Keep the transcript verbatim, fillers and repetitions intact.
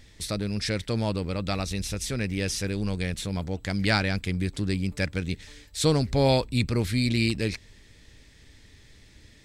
stato in un certo modo, però dà la sensazione di essere uno che insomma può cambiare anche in virtù degli interpreti. Sono un po' i profili del